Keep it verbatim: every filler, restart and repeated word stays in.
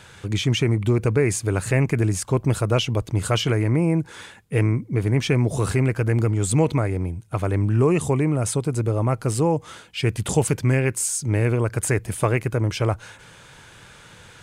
מרגישים שהם איבדו את הבייס, ולכן כדי לזכות מחדש בתמיכה של הימין, הם מבינים שהם מוכרחים לקדם גם יוזמות מהימין, אבל הם לא יכולים לעשות את זה ברמה כזו שתדחוף את מרץ מעבר לקצה, תפרק את הממשלה.